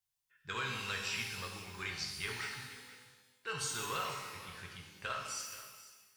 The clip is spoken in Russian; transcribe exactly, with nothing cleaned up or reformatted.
Довольно начитан, могу поговорить с девушкой. Танцевал, какие хотите танцы.